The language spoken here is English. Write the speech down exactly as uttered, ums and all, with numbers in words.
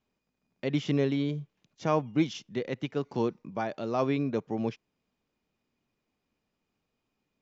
Additionally, Chow breached the ethical code by allowing the promotion